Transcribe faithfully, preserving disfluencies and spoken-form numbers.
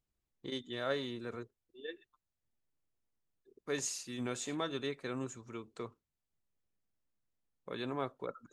Y ya, y le respondí, pues si no estoy mal, yo le dije que era un usufructo, o yo no me acuerdo.